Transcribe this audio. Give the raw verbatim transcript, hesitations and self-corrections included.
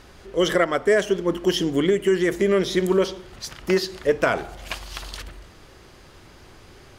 ως γραμματέας του Δημοτικού Συμβουλίου και ως διευθύνων σύμβουλος της ΕΤΑΛ.